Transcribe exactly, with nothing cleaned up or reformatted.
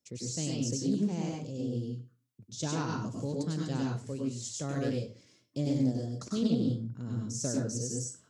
Interesting. So you had a job, a full-time job before you started in the cleaning um, services.